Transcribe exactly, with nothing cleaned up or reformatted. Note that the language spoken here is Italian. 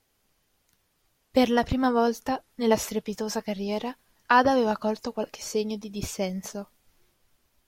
Per la prima volta nella strepitosa carriera, Ada aveva colto qualche segno di dissenso.